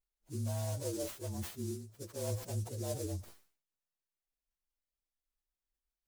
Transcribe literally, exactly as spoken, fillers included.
una relación así que fue bastante larga.